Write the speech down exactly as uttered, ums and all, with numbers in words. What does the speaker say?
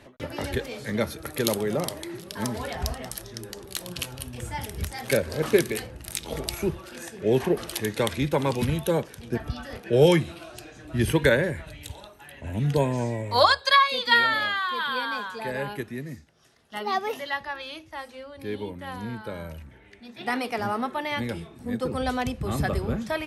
Que, venga, es que la abuela... Venga. Ahora, ahora. Que sale, que sale. ¿Qué? Es Pepe. Jesús. Otro. Qué cajita más bonita. De... ¡Uy! ¿Y eso qué es? ¡Anda! ¡Otra hija! ¿Qué tiene? ¿Qué es? ¿Qué tiene? La Virgen de la cabeza, qué bonita. Qué bonita. Dame, que la vamos a poner aquí, Venga, junto mételo. con la mariposa. Anda, ¿te gusta? ¿Eh?